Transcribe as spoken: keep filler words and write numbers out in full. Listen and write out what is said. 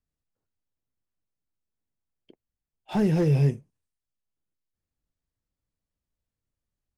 はいはいはい。